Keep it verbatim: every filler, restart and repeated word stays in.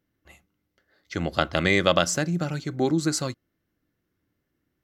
که مقدمه و بستری برای بروز سایه